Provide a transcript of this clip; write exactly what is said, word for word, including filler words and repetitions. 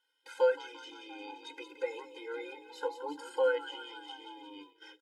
fã de, de, de Big Bang Theory, sou muito fã de, de